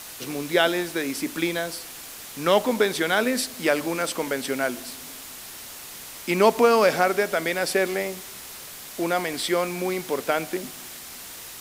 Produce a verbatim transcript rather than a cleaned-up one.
mundiales de disciplinas no convencionales y algunas convencionales. Y no puedo dejar de también hacerle una mención muy importante